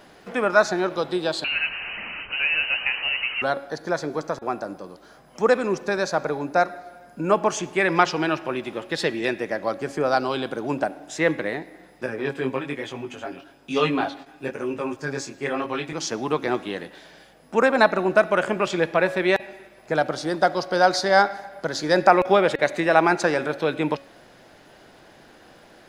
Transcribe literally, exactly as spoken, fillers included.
De verdad, señor Cotillas, es que las encuestas aguantan todo. Prueben ustedes a preguntar, no por si quieren más o menos políticos, que es evidente que a cualquier ciudadano hoy le preguntan, siempre, ¿eh? Desde que yo estoy en política, y son muchos años, y hoy más, le preguntan a ustedes si quiere o no políticos, seguro que no quiere. Prueben a preguntar, por ejemplo, si les parece bien que la presidenta Cospedal sea presidenta los jueves de Castilla-La Mancha y el resto del tiempo